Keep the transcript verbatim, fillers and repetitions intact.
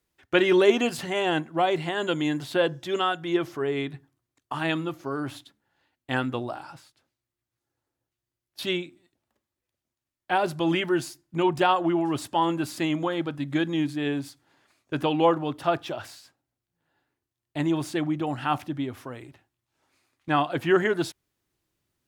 But he laid his hand, right hand on me and said, do not be afraid. I am the first and the last. See, as believers, no doubt we will respond the same way, but the good news is that the Lord will touch us and he will say we don't have to be afraid. Now, if you're here this